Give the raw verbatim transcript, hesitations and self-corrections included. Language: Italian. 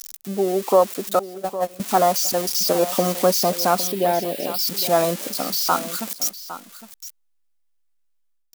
buco piuttosto che andare in palestra, visto che comunque sto iniziando a studiare e sinceramente sono stanca.